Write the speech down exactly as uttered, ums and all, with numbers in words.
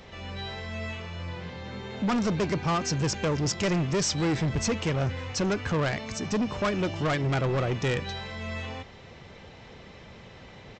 One of the bigger parts of this build was getting this roof in particular to look correct. It didn't quite look right no matter what I did.